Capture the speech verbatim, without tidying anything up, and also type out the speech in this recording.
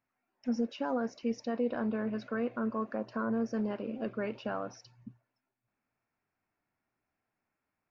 As a cellist he studied under his great-uncle Gaetano Zanetti, a great cellist.